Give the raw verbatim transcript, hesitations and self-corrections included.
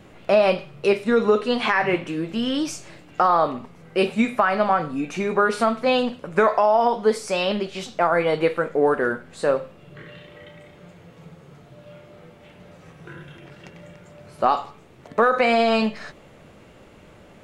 And if you're looking how to do these, um, if you find them on YouTube or something, they're all the same. They just are in a different order. So, stop burping.